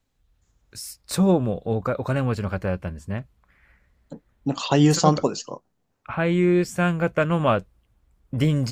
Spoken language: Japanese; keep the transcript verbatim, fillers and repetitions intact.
超もうおかお金持ちの方だったんですね。なんか俳優さんとかですか？俳優さん方の、まあ、隣